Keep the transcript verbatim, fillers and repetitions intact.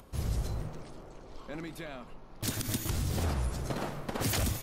Enemy down.